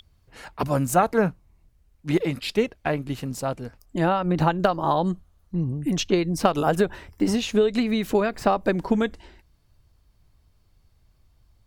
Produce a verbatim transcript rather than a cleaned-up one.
Aber ein Sattel, wie entsteht eigentlich ein Sattel? Ja, mit Hand am Arm mhm. entsteht ein Sattel. Also das ist wirklich, wie vorher gesagt, beim Kummet,